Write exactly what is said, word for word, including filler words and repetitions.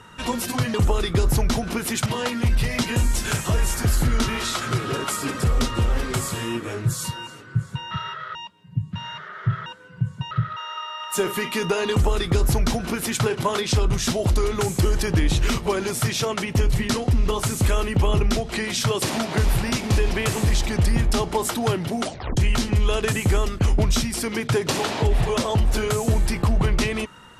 Kommst du in der Bodyguard zum Kumpel, sich meine Gegend, heißt es für dich der letzte Tag deines Lebens. Zerficke deine Bodyguard zum Kumpel, ich bleib panischer, du Schwuchtel und töte dich, weil es sich anbietet wie Noten, das ist kannibale Mucke, ich lass Kugeln fliegen, denn während ich gedealt hab, hast du ein Buch geschrieben, lade die Gun und schieße mit der Glock auf Beamte und die Kugeln gehen in